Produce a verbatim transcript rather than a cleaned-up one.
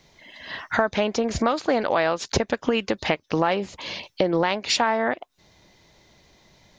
Her paintings, mostly in oils, typically depict life in Lancashire